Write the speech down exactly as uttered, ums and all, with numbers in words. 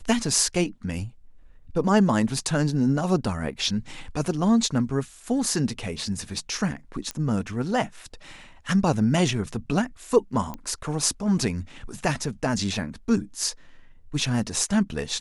That escaped me, but my mind was turned in another direction by the large number of false indications of his track which the murderer left, and by the measure of the black footmarks corresponding with that of Daddy Jacques' boots, which I had established